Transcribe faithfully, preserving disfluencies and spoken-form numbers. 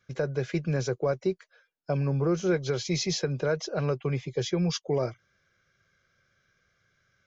activitat de fitness aquàtic amb nombrosos exercicis centrats en la tonificació muscular.